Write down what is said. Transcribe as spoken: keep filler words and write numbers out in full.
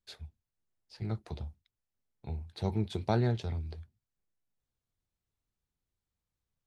그래서 생각보다 어, 적응 좀 빨리 할 줄 알았는데.